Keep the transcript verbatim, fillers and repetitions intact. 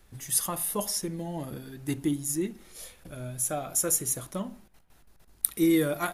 tu seras forcément euh, dépaysé, euh, ça, ça c'est certain. Et euh,